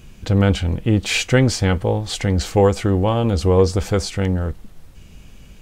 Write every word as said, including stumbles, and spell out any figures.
to mention, each string sample, strings four through one, as well as the fifth string, are